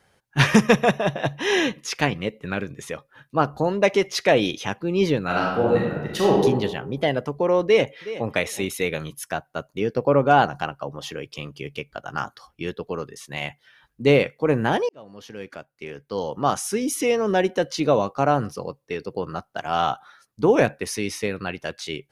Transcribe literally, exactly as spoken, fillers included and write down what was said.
近いねってなるんですよ。まあこんだけ近いひゃくにじゅうなな光年なんて超近所じゃんみたいなところで今回彗星が見つかったっていうところがなかなか面白い研究結果だなというところですね。で、これ何が面白いかっていうと、まあ彗星の成り立ちがわからんぞっていうところになったら、どうやって彗星の成り立ち